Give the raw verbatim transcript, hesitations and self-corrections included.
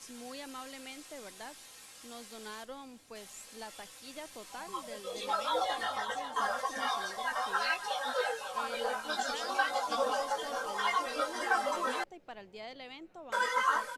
Muy amablemente, ¿verdad? Nos donaron pues la taquilla total del, del evento, entonces estamos promocionando la actividad. Eh, la y para el día del evento vamos a estar